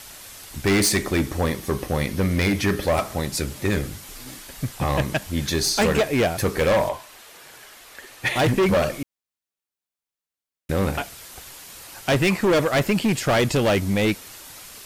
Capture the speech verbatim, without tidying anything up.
basically point for point the major plot points of Dune. Um, he just sort get, of yeah. took it all. I think. But, know that. I, I think whoever I think he tried to like make